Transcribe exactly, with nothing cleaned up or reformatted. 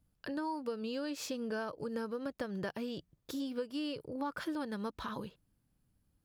ꯑꯅꯧꯕ ꯃꯤꯑꯣꯏꯁꯤꯡꯒ ꯎꯅꯕ ꯃꯇꯝꯗ ꯑꯩ ꯀꯤꯕꯒꯤ ꯋꯥꯈꯜꯂꯣꯟ ꯑꯃ ꯐꯥꯎꯏ꯫